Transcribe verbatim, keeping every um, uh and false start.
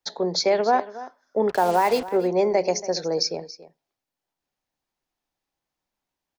es conserva un calvari provinent d'aquesta església.